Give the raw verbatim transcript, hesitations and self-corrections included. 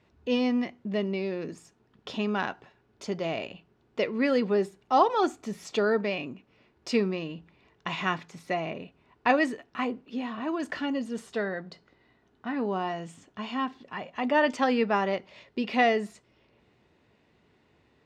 in the news came up today that really was almost disturbing to me, I have to say. I was, I, yeah, I was kind of disturbed. I was, I have, I, I got to tell you about it because